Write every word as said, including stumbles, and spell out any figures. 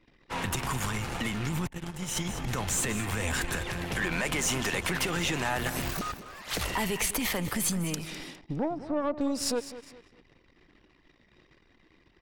Découvrez les nouveaux talents d'ici dans Scène ouverte, le magazine de la culture régionale. Avec Stéphane Cousinet. Bonsoir à tous.